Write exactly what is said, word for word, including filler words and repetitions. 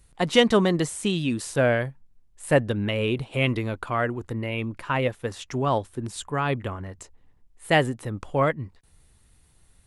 "A gentleman to see you, sir," said the maid, handing a card with the name Caiaphas Dwelf inscribed on it. "Says it's important."